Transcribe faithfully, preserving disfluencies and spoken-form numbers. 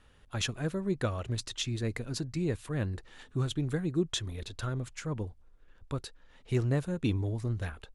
I shall ever regard Mister Cheesacre as a dear friend who has been very good to me at a time of trouble, but he'll never be more than that.